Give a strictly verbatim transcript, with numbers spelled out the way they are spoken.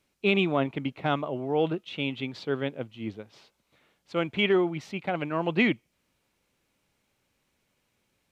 anyone can become a world-changing servant of Jesus. So in Peter, we see kind of a normal dude.